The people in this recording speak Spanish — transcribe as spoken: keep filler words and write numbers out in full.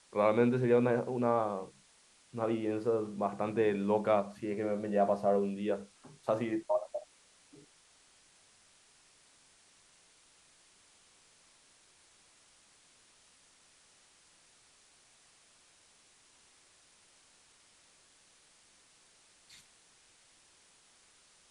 Realmente sería una, una, una vivencia bastante loca si es que me, me llega a pasar un día. O sea, si,